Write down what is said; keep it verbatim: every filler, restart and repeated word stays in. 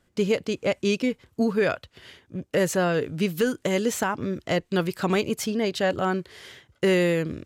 Det her, det er ikke uhørt. Altså, vi ved alle sammen, at når vi kommer ind i teenagealderen, øh,